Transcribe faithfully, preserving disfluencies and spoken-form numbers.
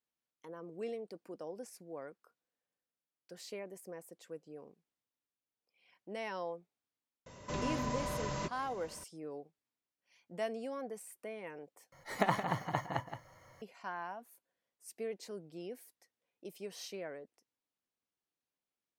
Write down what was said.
And I'm willing to put all this work to share this message with you. Now, if this empowers you, then you understand we have spiritual gift if you share it.